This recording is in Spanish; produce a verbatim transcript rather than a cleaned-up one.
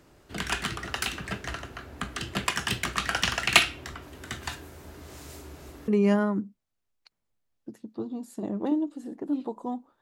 Podría, ¿qué podría ser? Bueno, pues es que tampoco